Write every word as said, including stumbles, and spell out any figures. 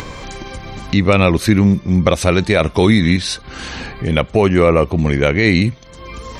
iban a lucir un, un brazalete arcoíris en apoyo a la comunidad gay,